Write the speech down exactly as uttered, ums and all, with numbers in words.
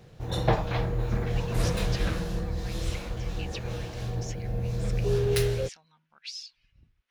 When you send, it's related to series, basal numbers.